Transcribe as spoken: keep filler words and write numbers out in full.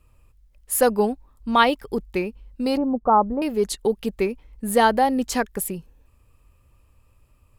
ਸਗੋਂ ਮਾਈਕ ਉਤੇ ਮੇਰੇ ਮੁਕਾਬਲੇ ਵਿਚ ਉਹ ਕੀਤੇ ਜ਼ਿਆਦਾ ਨਿਝੱਕ ਸੀ.